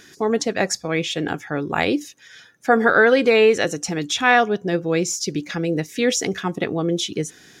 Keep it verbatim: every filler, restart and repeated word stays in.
formative exploration of her life. From her early days as a timid child with no voice to becoming the fierce and confident woman she is